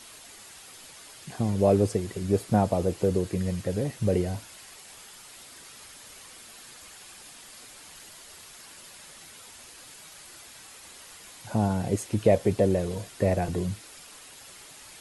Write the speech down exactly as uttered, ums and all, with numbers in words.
हाँ वॉल्वो सही रहेगी, जिसमें आप आ सकते हो दो तीन घंटे पे बढ़िया। हाँ इसकी कैपिटल है वो, देहरादून।